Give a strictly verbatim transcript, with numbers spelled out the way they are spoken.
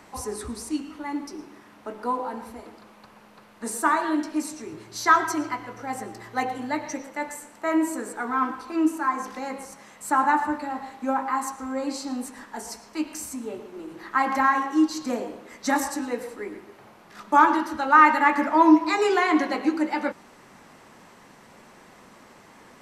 who see plenty but go unfed. The silent history, shouting at the present, like electric fences around king-size beds. South Africa, your aspirations asphyxiate me. I die each day just to live free. Bonded to the lie that I could own any land that you could ever